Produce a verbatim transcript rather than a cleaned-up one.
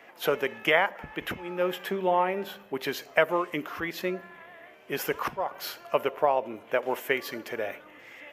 So the gap between those two lines, which is ever increasing, is the crux of the problem that we're facing today.